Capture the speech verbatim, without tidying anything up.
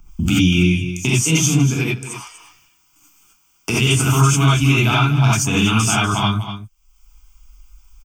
be, it's interesting, it, it's the first new I P they've gotten, like I said, you know, Cyberpunk.